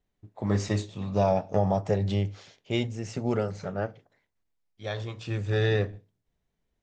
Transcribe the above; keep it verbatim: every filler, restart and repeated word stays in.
comecei a estudar uma matéria de redes e segurança, né? E a gente vê